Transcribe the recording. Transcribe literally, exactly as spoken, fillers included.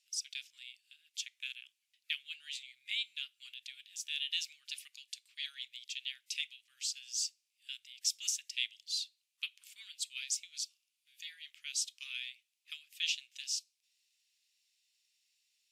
So definitely uh, check that out. Now, one reason you may not want to do it is that it is more difficult to query the generic table versus uh, the explicit tables. But performance-wise, he was very impressed by how efficient this